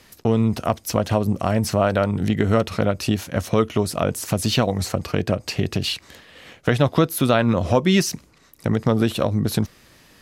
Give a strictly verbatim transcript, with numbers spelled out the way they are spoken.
Und ab zweitausendeins war er dann, wie gehört, relativ erfolglos als Versicherungsvertreter tätig. Vielleicht noch kurz zu seinen Hobbys, damit man sich auch ein bisschen